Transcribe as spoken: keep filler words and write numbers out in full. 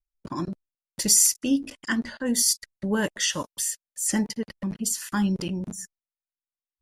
on to speak and host workshops centered on his findings.